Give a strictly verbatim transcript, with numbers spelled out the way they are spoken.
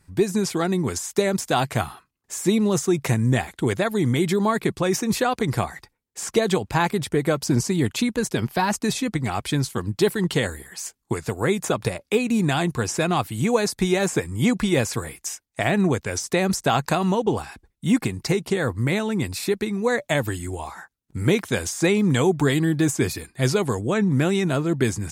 business running with Stamps dot com. Seamlessly connect with every major marketplace and shopping cart. Schedule package pickups and see your cheapest and fastest shipping options from different carriers. With rates up to eighty-nine percent off U S P S and U P S rates. And with the Stamps dot com mobile app, you can take care of mailing and shipping wherever you are. Make the same no-brainer decision as over one million other businesses.